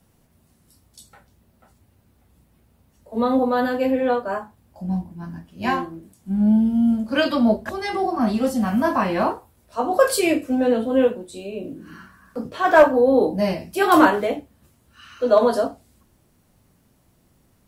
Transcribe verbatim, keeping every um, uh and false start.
고만고만하게 흘러가. 고만고만하게요? 음. 음, 그래도 뭐 손해보거나 이러진 않나 봐요? 바보같이 불면은 손해를 보지. 급하다고 네. 뛰어가면 안 돼. 또 넘어져.